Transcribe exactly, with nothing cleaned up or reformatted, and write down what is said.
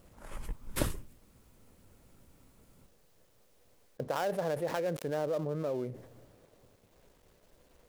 انت عارف احنا في حاجه نسيناها بقى مهمه قوي.